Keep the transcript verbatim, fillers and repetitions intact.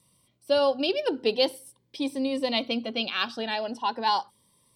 So maybe the biggest piece of news, and I think the thing Ashley and I want to talk about